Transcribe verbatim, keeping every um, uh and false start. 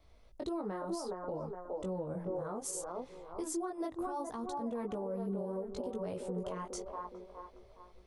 A dormouse, or dormouse, is one that crawls out under a door, you know, to get away from the cat.